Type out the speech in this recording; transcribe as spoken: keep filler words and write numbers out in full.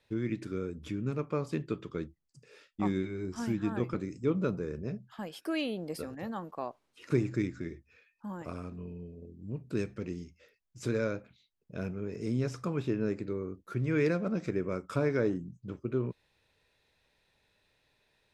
所有率がじゅうななパーセントとかいあ、うはいはい。数字どっかで読んだんだよね。はい。低いんですよね、だだなんか。低い低い低い。はい。あの、もっとやっぱり、それは、あの、円安かもしれないけど、国を選ばなければ海外どこでも